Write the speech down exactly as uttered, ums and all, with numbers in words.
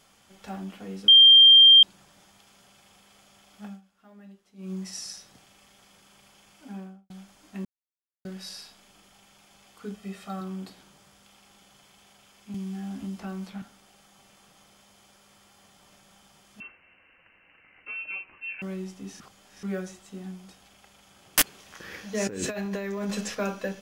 Tantra is uh, how many things uh, and answers could be found in, uh, in Tantra. Raise this curiosity and yes, so and I wanted to add that